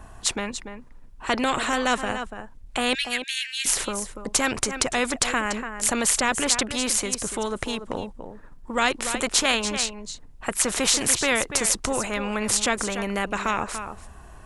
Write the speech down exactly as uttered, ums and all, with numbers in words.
had not her lover, aiming at being useful, attempted to overturn some established abuses before the people, ripe for the change, had sufficient spirit to support him when struggling in their behalf.